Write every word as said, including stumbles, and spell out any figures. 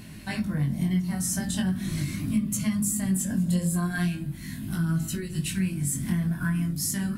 vibrant, and it has such a intense sense of design uh, through the trees, and I am so